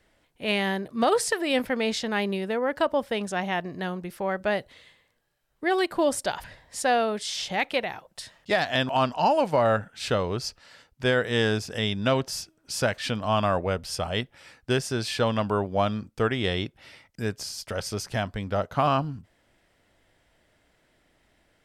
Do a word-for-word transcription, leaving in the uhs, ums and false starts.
And most of the information I knew. There were a couple things I hadn't known before, but really cool stuff. So check it out. Yeah, and on all of our shows, there is a notes section on our website. This is show number one thirty-eight. It's stressless camping dot com.